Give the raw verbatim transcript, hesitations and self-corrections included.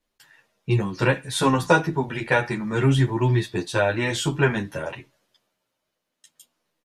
Inoltre sono stati pubblicati numerosi volumi speciali e supplementari.